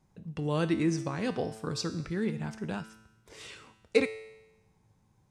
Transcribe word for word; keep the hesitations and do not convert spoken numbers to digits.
blood is viable for a certain period after death. It